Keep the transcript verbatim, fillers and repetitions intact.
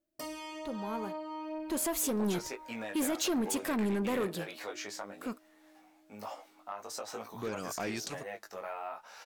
То мало, то совсем нет. И зачем эти камни на дороге? Как? Beno, a je to